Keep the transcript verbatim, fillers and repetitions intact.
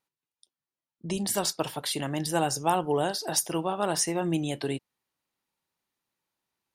Dins dels perfeccionaments de les vàlvules es trobava la seva miniaturització.